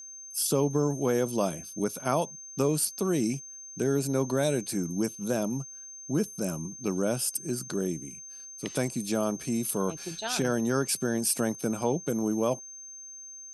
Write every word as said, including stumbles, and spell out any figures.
sober way of life. Without those three, there is no gratitude. With them, with them, the rest is gravy. So thank you, John P., for you, John. sharing your experience, strength, and hope. And we welcome